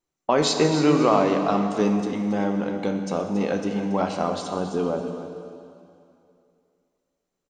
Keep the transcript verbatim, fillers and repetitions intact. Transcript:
Oes unrhyw rai am fynd i mewn yn gyntaf, neu ydy hi'n well aros tan y diwedd?